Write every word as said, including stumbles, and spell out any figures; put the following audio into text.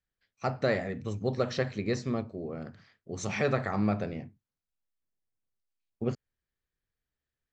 حتى يعني بتظبط لك شكل جسمك و... وصحتك عامة يعني.